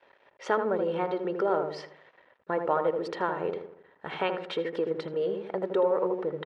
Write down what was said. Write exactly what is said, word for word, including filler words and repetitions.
Somebody handed me gloves. My bonnet was tied, a handkerchief given to me, and the door opened.